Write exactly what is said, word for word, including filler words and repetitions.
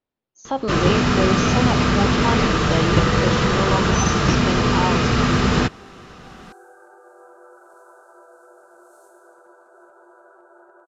Suddenly, there is so much more time in the day because she no longer has to spend hours.